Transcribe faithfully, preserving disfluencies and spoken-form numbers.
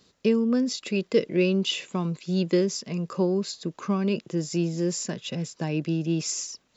ailments treated range from fevers and colds to chronic diseases such as diabetes